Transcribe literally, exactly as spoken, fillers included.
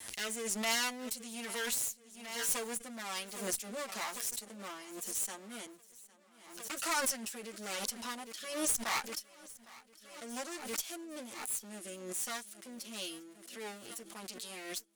As is man to the universe, so was the mind of Mister Wilcox to the minds of some men. A concentrated light upon a tiny spot, a little ten minutes moving self-contained through its appointed years.